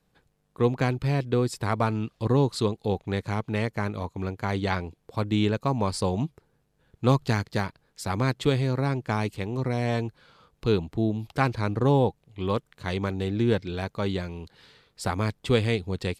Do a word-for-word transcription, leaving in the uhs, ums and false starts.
กรมการแพทย์โดยสถาบันโรคทรวงอกนะครับแนะการออกกำลังกายอย่างพอดีและก็เหมาะสมนอกจากจะสามารถช่วยให้ร่างกายแข็งแรงเพิ่มภูมิต้านทานโรคลดไขมันในเลือดและก็ยังสามารถช่วยให้หัวใจ